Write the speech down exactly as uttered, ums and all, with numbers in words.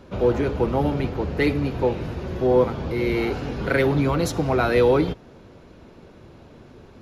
apoyo económico, técnico, por eh, reuniones como la de hoy.